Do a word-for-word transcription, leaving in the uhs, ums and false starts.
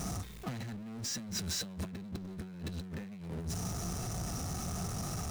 I had no sense of self. I didn't believe that I deserved any awards.